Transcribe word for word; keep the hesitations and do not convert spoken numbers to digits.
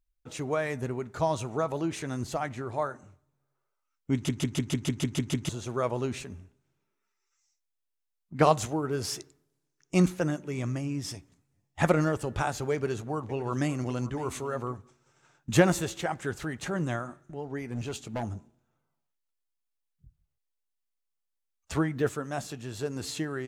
such a way that it would cause a revolution inside your heart. This is a revolution. God's word is infinitely amazing. Heaven and earth will pass away, but his word will remain, will endure forever. Genesis chapter three, turn there. We'll read in just a moment. Three different messages in the series.